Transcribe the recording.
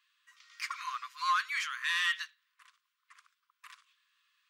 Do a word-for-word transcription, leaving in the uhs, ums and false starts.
Come on, Yvonne, use your head.